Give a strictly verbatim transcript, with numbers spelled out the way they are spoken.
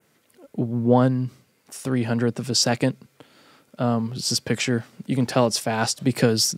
one three hundredth of a second. Um, it's this picture. You can tell it's fast because